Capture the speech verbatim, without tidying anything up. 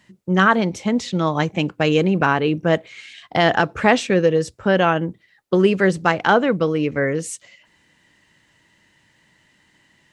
not intentional, I think, by anybody, but a, a pressure that is put on believers by other believers